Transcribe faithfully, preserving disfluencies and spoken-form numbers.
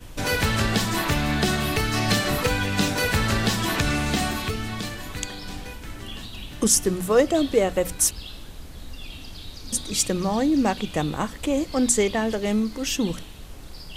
Aus dem Voida B R F zwei ist der Mario Marita Marque und Sedalrem Bouchour.